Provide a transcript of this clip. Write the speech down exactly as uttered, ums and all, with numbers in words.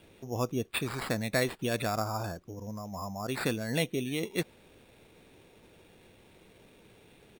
बहुत ही अच्छे से सैनिटाइज किया जा रहा है। कोरोना महामारी से लड़ने के लिए इस